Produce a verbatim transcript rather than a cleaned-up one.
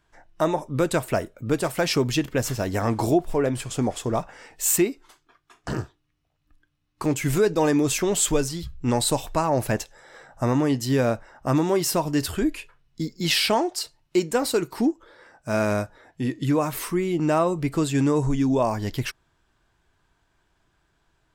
Un mor- Butterfly. Butterfly, je suis obligé de placer ça. Il y a un gros problème sur ce morceau-là. C'est... Quand tu veux être dans l'émotion, Swazi n'en sort pas, en fait. À un moment, il dit... Euh, à un moment, il sort des trucs, il, il chante, et d'un seul coup... Euh, you are free now because you know who you are. Il y a quelque chose...